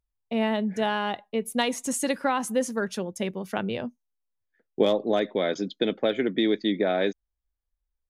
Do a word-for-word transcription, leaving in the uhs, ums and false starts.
And uh, it's nice to sit across this virtual table from you. Well, likewise. It's been a pleasure to be with you guys.